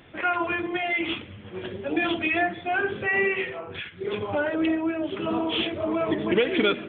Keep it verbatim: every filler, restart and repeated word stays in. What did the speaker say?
Go with me, and there'll be ecstasy. Baby, we'll go everywhere.